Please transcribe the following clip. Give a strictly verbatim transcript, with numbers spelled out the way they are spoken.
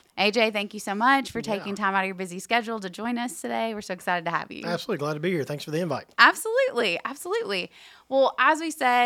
A J, thank you so much for taking yeah. time out of your busy schedule to join us today. We're so excited to have you. Absolutely. Glad to be here. Thanks for the invite. Absolutely. Absolutely. Well, as we said,